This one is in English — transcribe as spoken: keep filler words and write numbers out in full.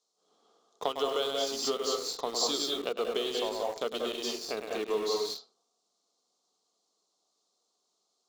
Contraband secrets concealed at the base of cabinets and tables.